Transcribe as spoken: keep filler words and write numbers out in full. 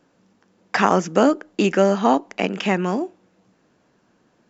Carlsberg Eaglehawk and Camel